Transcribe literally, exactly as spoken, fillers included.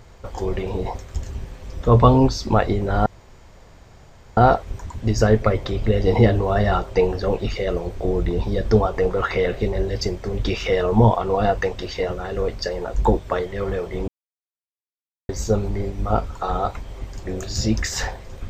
accordingly. To bang maina a design pai ki legend hi anwaya teng jong i khelong ko di hi atunga teng ber khel kin en legend tun ki khel mo anwaya teng ki khel lai loi chaina ko pai leo leo ding zamin ma a musics